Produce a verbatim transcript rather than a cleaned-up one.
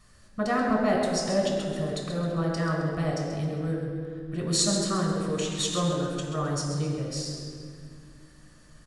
Madame Babette was urgent with her to go and lie down on the bed in the inner room, but it was some time before she was strong enough to rise and do this.